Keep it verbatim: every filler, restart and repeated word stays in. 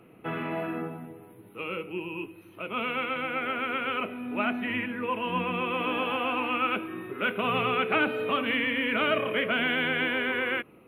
Voici l'aurore, le côte à sonner arrivé.